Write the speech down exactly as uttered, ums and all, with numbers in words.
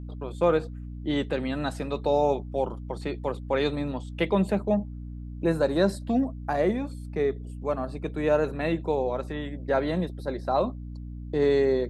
los profesores y terminan haciendo todo por, por, por, por ellos mismos. ¿Qué consejo les darías tú a ellos? Que, pues, bueno, ahora sí que tú ya eres médico, ahora sí ya bien y especializado. Eh,